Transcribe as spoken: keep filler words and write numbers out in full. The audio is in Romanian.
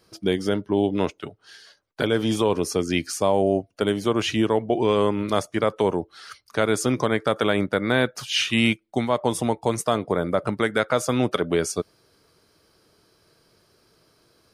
de exemplu, nu știu, televizorul, să zic, sau televizorul și robo- aspiratorul, care sunt conectate la internet și cumva consumă constant curent. Dacă îmi plec de acasă, nu trebuie să